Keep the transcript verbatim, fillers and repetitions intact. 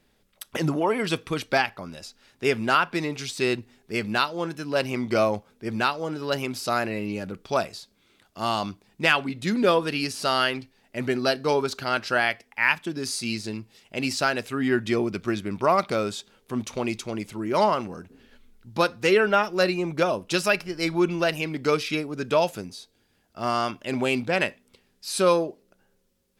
And the Warriors have pushed back on this. They have not been interested. They have not wanted to let him go. They have not wanted to let him sign in any other place. Um, now, we do know that he has signed and been let go of his contract after this season, and he signed a three-year deal with the Brisbane Broncos from twenty twenty-three onward. But they are not letting him go, just like they wouldn't let him negotiate with the Dolphins um, and Wayne Bennett. So